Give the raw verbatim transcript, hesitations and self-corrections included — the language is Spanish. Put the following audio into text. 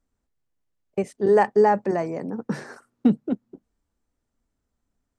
Es la la playa, ¿no?